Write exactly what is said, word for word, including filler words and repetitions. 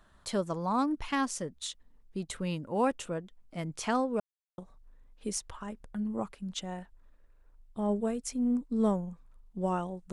till the long passage between Orchard and Tell Row, his pipe and rocking chair, are waiting long while the